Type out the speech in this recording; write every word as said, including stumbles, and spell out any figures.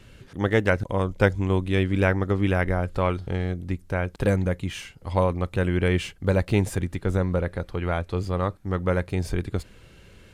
Meg egyáltalán a technológiai világ, meg a világ által ö, diktált trendek is haladnak előre, és belekényszerítik az embereket, hogy változzanak, meg belekényszerítik azt